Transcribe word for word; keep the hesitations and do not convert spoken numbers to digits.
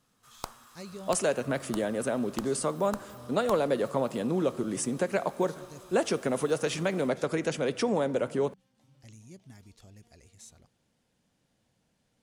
Azt lehetett megfigyelni az elmúlt időszakban, hogy nagyon lemegy a kamat ilyen nulla körüli szintekre, akkor lecsökken a fogyasztás és megnő a megtakarítás, mert egy csomó ember, aki ott